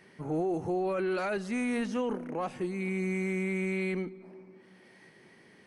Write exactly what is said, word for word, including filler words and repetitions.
هو هو العزيز الرحيم.